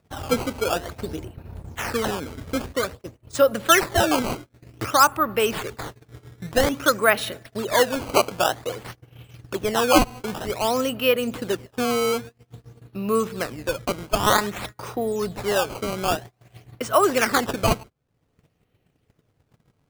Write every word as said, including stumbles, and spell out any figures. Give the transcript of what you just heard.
physical activity. Physical activity. So the first thing is proper basics, then progression. We always talk about this. But you know what? If you only get into the cool movement, the advanced cool drills, it's always going to hunt you back.